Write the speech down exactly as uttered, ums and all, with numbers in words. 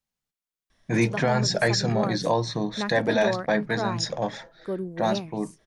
The So the home of the second trans isomer is horse, also knock at the stabilized door by and presence cry, of "Go to transport where's?"